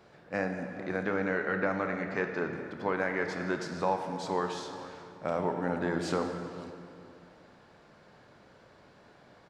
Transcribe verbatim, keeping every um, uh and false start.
and you know, doing or, or downloading a kit to deploy NavGet. So this is all from source, uh, what we're going to do. So